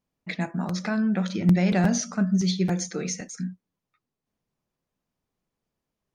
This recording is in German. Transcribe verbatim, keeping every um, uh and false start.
knappen Ausgang, doch die Invaders konnten sich jeweils durchsetzen.